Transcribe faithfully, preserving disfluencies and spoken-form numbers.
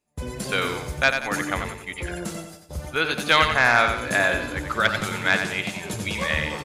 So that's more to come in the future. For those that don't have as aggressive an imagination as we may,